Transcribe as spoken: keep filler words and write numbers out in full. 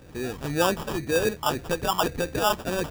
And once it's good, I took it off, I took it off, and I